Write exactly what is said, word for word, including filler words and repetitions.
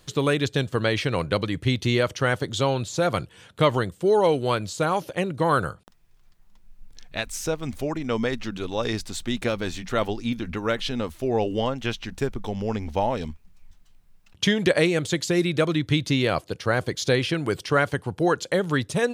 The latest information on W P T F Traffic Zone seven, covering four oh one South and Garner. At seven forty, no major delays to speak of as you travel either direction of four oh one, just your typical morning volume. Tune to A M six eighty W P T F, the traffic station with traffic reports every ten